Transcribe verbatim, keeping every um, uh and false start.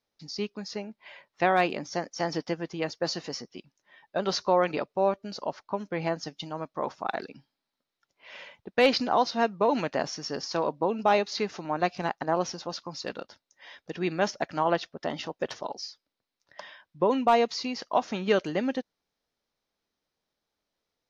sequencing vary in sen sensitivity and specificity, underscoring the importance of comprehensive genomic profiling. The patient also had bone metastasis, so a bone biopsy for molecular analysis was considered, but we must acknowledge potential pitfalls. Bone biopsies often yield limited